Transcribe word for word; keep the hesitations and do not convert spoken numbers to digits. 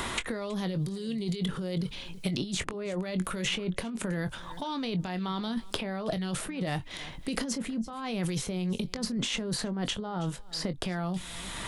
girl had a blue knitted hood, and each boy a red crocheted comforter, all made by Mama, Carol, and Elfrida, because if you buy everything, it doesn't show so much love, said Carol.